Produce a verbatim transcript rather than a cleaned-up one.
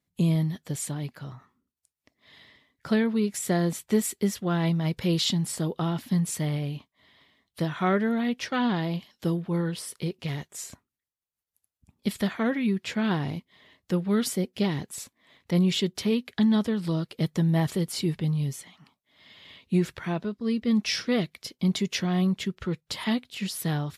in the cycle. Claire Weeks says, "This is why my patients so often say, the harder I try, the worse it gets." If the harder you try, the worse it gets, then you should take another look at the methods you've been using. You've probably been tricked into trying to protect yourself